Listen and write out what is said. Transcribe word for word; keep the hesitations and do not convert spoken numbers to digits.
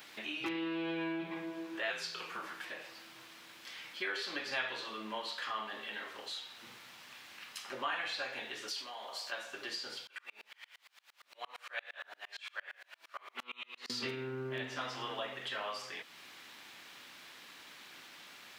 E, that's a perfect fifth. Here are some examples of the most common intervals. The minor second is the smallest. That's the distance between one fret and the next fret, from E to C. And it sounds a little like the Jaws theme.